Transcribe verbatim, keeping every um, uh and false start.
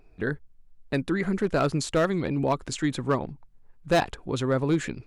and three hundred thousand starving men walked the streets of Rome. That was a revolution.